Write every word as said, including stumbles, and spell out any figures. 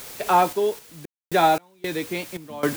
आपको जा रहा हूँ, ये देखें एम्ब्रॉयडरी